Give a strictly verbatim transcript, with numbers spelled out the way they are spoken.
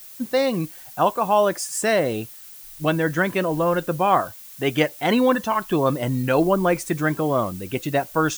thing alcoholics say when they're drinking alone at the bar. They get anyone to talk to them, and no one likes to drink alone. They get you that first